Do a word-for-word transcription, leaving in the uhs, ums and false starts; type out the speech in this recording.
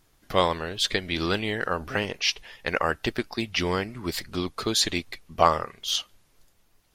Polymers can be linear or branched, and are typically joined with glucosidic bonds.